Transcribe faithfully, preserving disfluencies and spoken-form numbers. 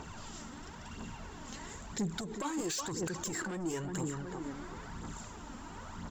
Ты тупая, что в таких моментах?